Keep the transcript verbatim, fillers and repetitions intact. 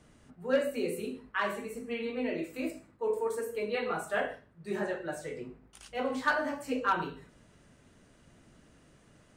বইয়ের CSE ICDC preliminary fifth code forces candidate master দুই হাজার প্লাস রেটিং এবং সাথে থাকছে আমি